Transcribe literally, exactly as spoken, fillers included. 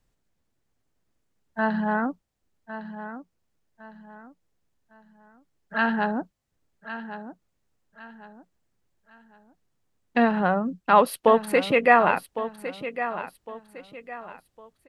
Aham, aham, aham, aham, aham, aham, aham, aham. Aham. Aos poucos você chega lá. Aos poucos você chega lá. Aos poucos você chega lá.